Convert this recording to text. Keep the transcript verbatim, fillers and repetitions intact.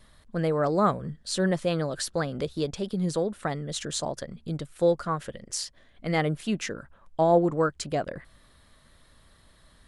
When they were alone, Sir Nathaniel explained that he had taken his old friend Mister Salton into full confidence, and that in future all would work together.